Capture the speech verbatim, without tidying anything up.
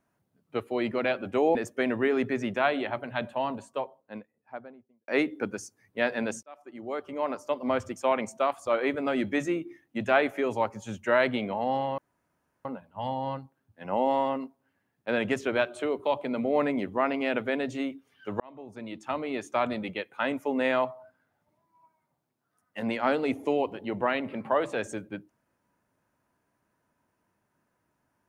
before you got out the door. It's been a really busy day. You haven't had time to stop and have anything to eat, but this, yeah, and the stuff that you're working on, it's not the most exciting stuff. So even though you're busy, your day feels like it's just dragging on and on and on. And then it gets to about two o'clock in the morning, you're running out of energy. The rumbles in your tummy are starting to get painful now. And the only thought that your brain can process is that